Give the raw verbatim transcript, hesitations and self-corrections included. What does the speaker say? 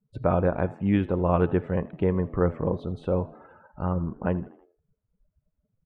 That's about it. I've used a lot of different gaming peripherals, and so um, I